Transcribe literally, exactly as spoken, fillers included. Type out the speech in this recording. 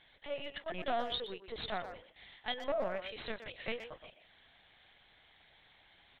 pay you twenty dollars a week to start with, and more if you serve me faithfully.